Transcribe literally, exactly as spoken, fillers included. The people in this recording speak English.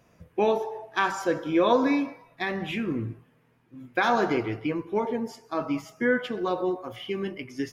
Both Assagioli and Jung validated the importance of the spiritual level of human existence.